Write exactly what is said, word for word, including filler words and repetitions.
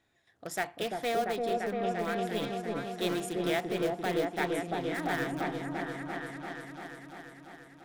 O sea, qué feo de Jason Momoa que, que ni siquiera te dio para el taxi para nada.